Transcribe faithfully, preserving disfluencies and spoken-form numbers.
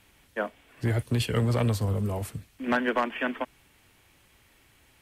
Ja. Sie hatten nicht irgendwas anderes noch am Laufen? Nein, wir waren vierundzwanzig.